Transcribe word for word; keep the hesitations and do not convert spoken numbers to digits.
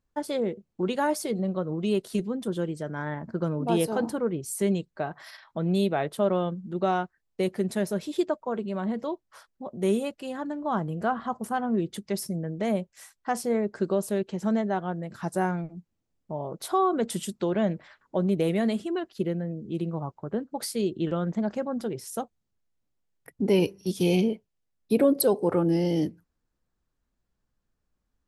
사실 우리가 할 수 있는 건 우리의 기분 조절이잖아. 그건 우리의 맞아. 컨트롤이 있으니까. 언니 말처럼 누가 내 근처에서 히히덕거리기만 해도 어, 내 얘기하는 거 아닌가 하고 사람이 위축될 수 있는데 사실 그것을 개선해 나가는 가장 어, 처음에 주춧돌은 언니 내면의 힘을 기르는 일인 것 같거든. 혹시 이런 생각 해본 적 있어? 근데 이게 이론적으로는